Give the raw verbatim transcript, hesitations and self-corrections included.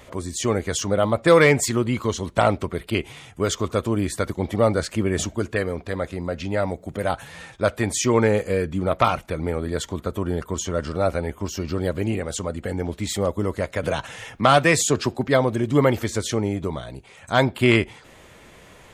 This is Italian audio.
Posizione che assumerà Matteo Renzi, lo dico soltanto perché voi ascoltatori state continuando a scrivere su quel tema, è un tema che immaginiamo occuperà l'attenzione eh, di una parte almeno degli ascoltatori nel corso della giornata, nel corso dei giorni a venire, ma insomma dipende moltissimo da quello che accadrà. Ma adesso ci occupiamo delle due manifestazioni di domani, anche